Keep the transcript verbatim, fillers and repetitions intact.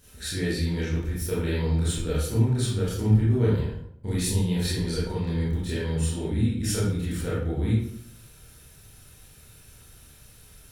Связи между представляемым государством и государством пребывания. Выяснение всеми законными путями условий и событий в торговой,